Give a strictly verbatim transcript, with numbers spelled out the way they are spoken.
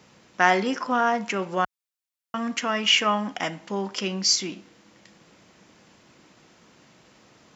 Balli Kaur Jaswal, Chan Choy Siong and Poh Kay Swee.